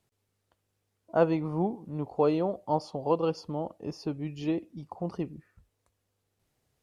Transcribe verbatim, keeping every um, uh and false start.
Avec vous, nous croyons en son redressement et ce budget y contribue.